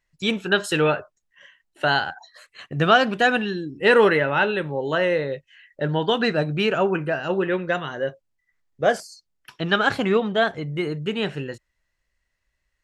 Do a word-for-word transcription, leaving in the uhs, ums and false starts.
في نفس الوقت. فدماغك بتعمل ايرور يا معلم والله. الموضوع بيبقى كبير اول جا... اول يوم جامعة ده. بس انما اخر يوم ده الد... الدنيا في اللذيذ.